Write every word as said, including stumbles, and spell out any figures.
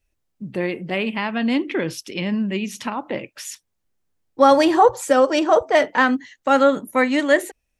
they, they have an interest in these topics. Well, we hope so. We hope that um, for the, for you listeners,